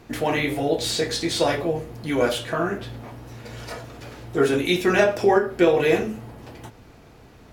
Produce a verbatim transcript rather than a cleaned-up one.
twenty volts, sixty cycle U S current. There's an Ethernet port built in.